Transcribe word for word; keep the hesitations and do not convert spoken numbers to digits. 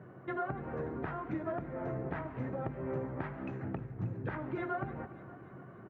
give up, don't give up, don't give up, don't give up.